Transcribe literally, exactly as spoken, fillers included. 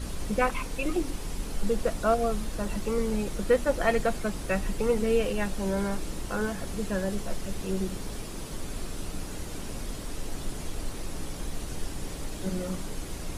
انت هتحكيلي بت... اه بتاع الحكيم اللي هي كنت لسه اسألك اصلا بتاع الحكيم اللي هي ايه، عشان انا انا حد شغالي بتاع الحكيم دي. مم.